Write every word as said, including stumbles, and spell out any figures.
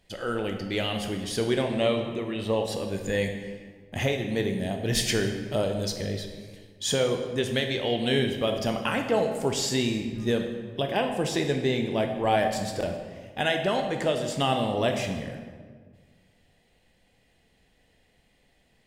It's early, to be honest with you, so we don't know the results of the thing. I hate admitting that, but it's true uh, in this case. So this may be old news by the time. I don't foresee them, like I don't foresee them being like riots and stuff. And I don't because it's not an election year.